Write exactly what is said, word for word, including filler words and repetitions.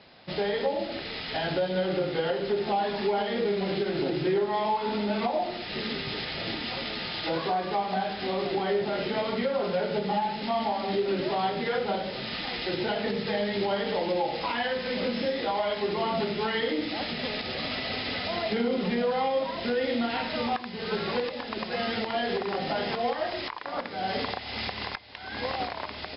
Stable, and then there's a very precise wave in which there's a zero in the middle, just like on that those waves I showed you, and there's a maximum on either side here. That's the second standing wave, a little higher frequency. All right, we're going for three. Two zeros, three maximum, to the three in the standing wave. We're going to play four. Okay.